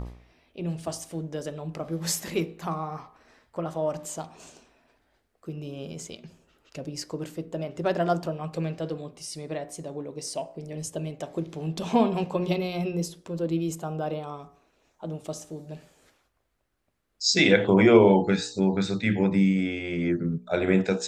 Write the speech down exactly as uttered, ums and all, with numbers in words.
in un fast food se non proprio costretta con la forza. Quindi sì, capisco perfettamente. Poi tra l'altro hanno anche aumentato moltissimi i prezzi da quello che so, quindi onestamente a quel punto non conviene in nessun punto di vista andare a- ad un fast food. Sì, ecco, io questo, questo tipo di mh, alimentazione